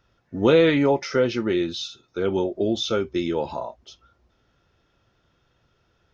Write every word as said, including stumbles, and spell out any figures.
Where your treasure is, there will also be your heart.